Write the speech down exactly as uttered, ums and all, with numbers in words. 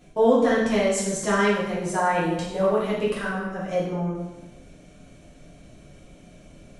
Old Dantes was dying with anxiety to know what had become of Edmond.